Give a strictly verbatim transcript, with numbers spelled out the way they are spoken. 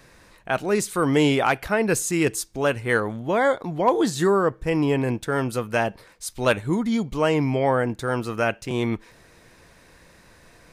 At least for me, I kind of see it split here. Where, what was your opinion in terms of that split? Who do you blame more in terms of that team?